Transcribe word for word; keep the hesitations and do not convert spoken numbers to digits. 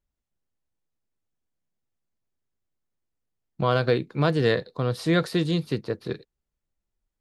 まあなんか、マジで、この数学生人生ってやつ、